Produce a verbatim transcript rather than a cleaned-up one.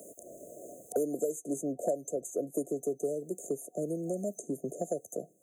Im rechtlichen Kontext entwickelte der Begriff einen normativen Charakter.